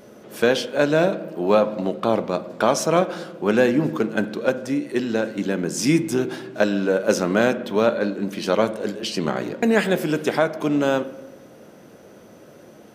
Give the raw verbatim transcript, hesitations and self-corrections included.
فاشلة ومقاربة قاصرة، ولا يمكن أن تؤدي إلا إلى مزيد الأزمات والانفجارات الاجتماعية. يعني احنا في الاتحاد كنا